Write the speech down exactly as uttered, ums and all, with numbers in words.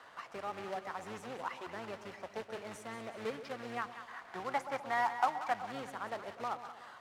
احترامي وتعزيزي وحماية حقوق الإنسان للجميع دون استثناء أو تمييز على الإطلاق.